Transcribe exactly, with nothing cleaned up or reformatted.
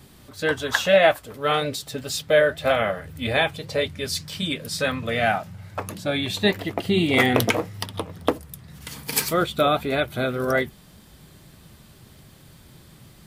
There's a shaft that runs to the spare tire. You have to take this key assembly out. So you stick your key in. First off, you have to have the right